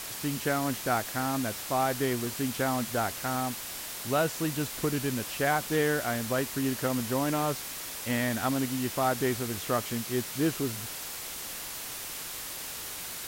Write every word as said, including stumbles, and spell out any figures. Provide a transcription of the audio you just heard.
listening challenge dot com. That's five day listening challenge dot com. Leslie just put it in the chat there. I invite for you to come and join us, and I'm going to give you five days of instruction. If this was